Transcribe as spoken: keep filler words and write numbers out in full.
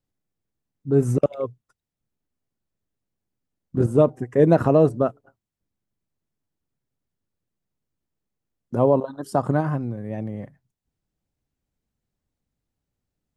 بالظبط. بالظبط كأنك خلاص بقى. ده والله نفسي اقنعها ان يعني.